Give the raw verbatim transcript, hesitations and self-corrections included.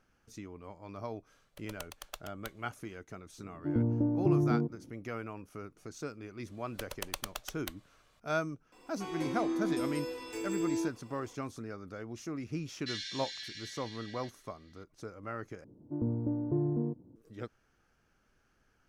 or not on the whole, you know, uh, McMafia kind of scenario, all of that that's been going on for, for certainly at least one decade, if not two, um, hasn't really helped, has it? I mean, everybody said to Boris Johnson the other day, well, surely he should have blocked the sovereign wealth fund that uh, America... Yep.